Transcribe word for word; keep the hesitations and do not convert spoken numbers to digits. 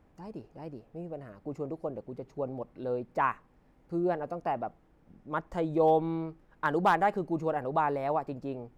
ได้ดิได้ดิไม่มีปัญหากูชวนทุกคนเดี๋ยวกูจะชวนหมดเลยจ้ะเพื่อนเอาตั้งแต่แบบมัธยมอนุบาลได้คือกูชวนอนุบาลแล้วอะจริง